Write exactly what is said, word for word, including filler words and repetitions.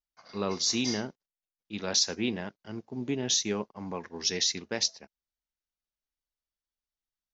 l'alzina i la savina en combinació amb el roser silvestre.